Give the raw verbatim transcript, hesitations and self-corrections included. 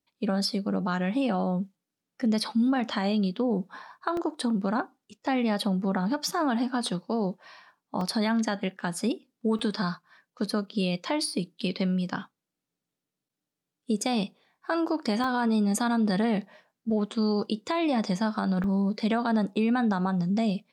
이런 식으로 말을 해요. 근데 정말 다행히도 한국 정부랑 이탈리아 정부랑 협상을 해 가지고 어 전향자들까지 모두 다 구조기에 탈 수 있게 됩니다. 이제 한국 대사관에 있는 사람들을 모두 이탈리아 대사관으로 데려가는 일만 남았는데